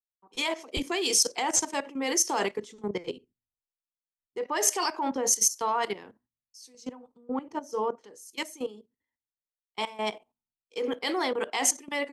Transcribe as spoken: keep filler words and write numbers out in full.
E, é, e foi isso. Essa foi a primeira história que eu te mandei. Depois que ela contou essa história, surgiram muitas outras. E assim, é, eu, eu não lembro. Essa primeira que